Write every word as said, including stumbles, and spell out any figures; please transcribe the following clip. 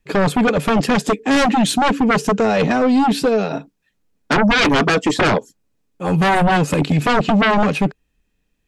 Cast, we've got a fantastic Andrew Smith with us today. How are you, sir? I'm great. How about yourself? I'm very well, thank you. Thank you very much for